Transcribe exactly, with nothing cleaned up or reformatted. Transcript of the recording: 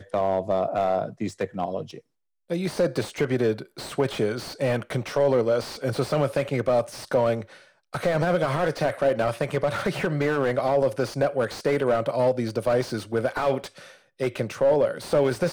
of uh, uh, this technology. You said distributed switches and controllerless, and so someone thinking about this going, okay, I'm having a heart attack right now thinking about how you're mirroring all of this network state around to all these devices without a controller. So is this